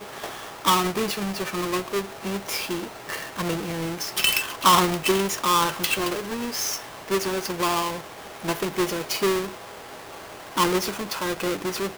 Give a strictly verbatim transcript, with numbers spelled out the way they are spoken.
Um, these rings are from a local boutique, I mean earrings. Um, these are from Charlotte Russe. These are as well, and I think these are two. Um, these are from Target. These were